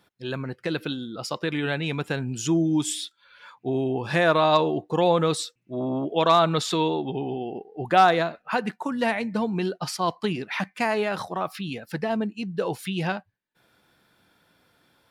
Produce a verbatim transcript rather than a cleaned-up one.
لما نتكلم في الأساطير اليونانية مثلا زوس وهيرا وكرونوس وأورانوس وغايا، هذه كلها عندهم من الأساطير حكاية خرافية، فدائما يبدأوا فيها